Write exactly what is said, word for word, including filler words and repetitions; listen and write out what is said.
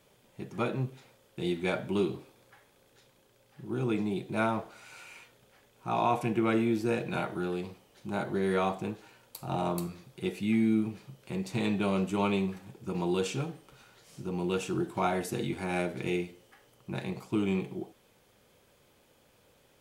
hit the button, then you've got blue. Really neat. Now, how often do I use that? Not really. Not very often. Um, if you intend on joining the militia, the militia requires that you have a, not including